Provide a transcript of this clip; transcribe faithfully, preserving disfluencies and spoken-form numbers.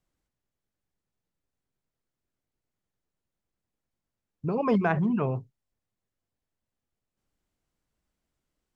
No, me imagino.